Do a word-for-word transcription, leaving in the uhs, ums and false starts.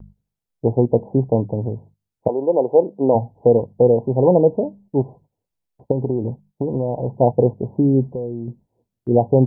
Yo soy taxista, entonces. Saliendo en el sol, no, cero. Pero si salgo en la noche, uff, está increíble. ¿Sí? No, está fresquecito y, y la gente